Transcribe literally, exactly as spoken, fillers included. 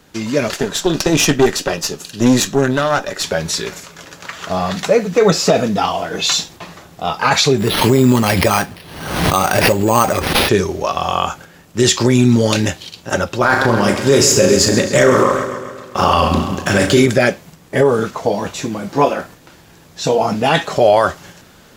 You know, they should be expensive. These were not expensive. Um, they, they were seven dollars. Uh, actually, this green one I got uh, as a lot of two. Uh, this green one and a black one like this that is an error. Um, and I gave that error car to my brother. So on that car,